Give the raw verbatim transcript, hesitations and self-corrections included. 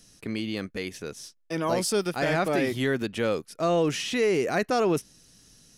comedian basis. And like, also the fact I have like, to hear the jokes. Oh shit! I thought it was